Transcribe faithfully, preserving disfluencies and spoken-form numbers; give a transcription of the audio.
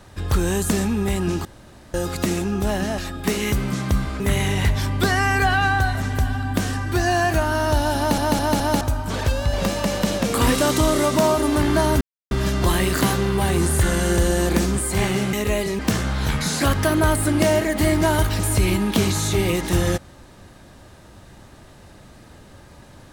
көзіммен көктемі бетіме бірақ бірақ қайда тұрып орнымнан байқамай сырын сен жаттанасың ертең ақ сен кешеді